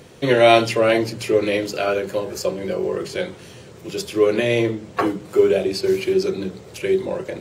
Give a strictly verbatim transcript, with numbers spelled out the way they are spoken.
around trying to throw names out and come up with something that works, and we'll just throw a name, do GoDaddy searches and the trademark, and